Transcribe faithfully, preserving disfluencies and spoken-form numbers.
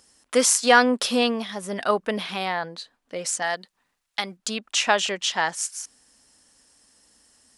"This young king has an open hand," they said, "and deep treasure chests.